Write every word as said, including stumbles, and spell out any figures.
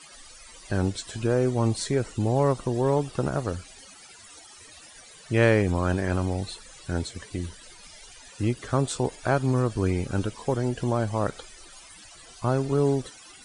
and today one seeth more of the world than ever. Yea, mine animals, answered he, ye counsel admirably and according to my heart. I willed